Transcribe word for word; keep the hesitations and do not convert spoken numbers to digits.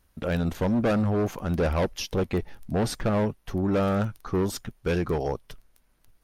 und einen Fernbahnhof an der Hauptstrecke Moskau–Tula–Kursk–Belgorod.